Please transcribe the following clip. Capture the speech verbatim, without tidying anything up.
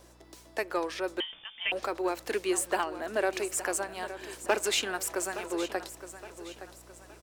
tego, żeby nauka była w trybie zdalnym, raczej wskazania, bardzo silne wskazania były takie,